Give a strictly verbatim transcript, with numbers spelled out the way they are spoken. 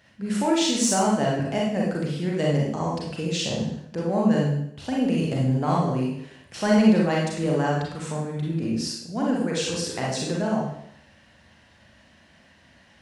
Before she saw them, Edna could hear them in altercation, the woman, plainly an anomaly, claiming the right to be allowed to perform her duties, one of which was to answer the bell.